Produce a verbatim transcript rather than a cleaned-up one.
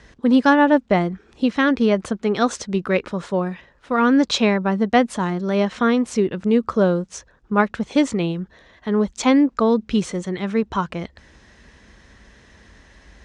When he got out of bed, he found he had something else to be grateful for, for on the chair by the bedside lay a fine suit of new clothes, marked with his name, and with ten gold pieces in every pocket.